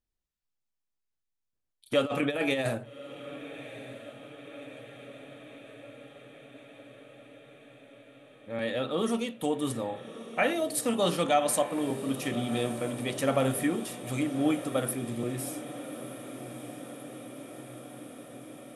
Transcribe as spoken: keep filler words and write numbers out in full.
Que é o da Primeira Guerra. É, Eu eu não joguei todos, não. Aí outros que eu gosto- jogava só pelo, pelo tirinho mesmo, pra me divertir era Battlefield. Joguei muito Battlefield dois.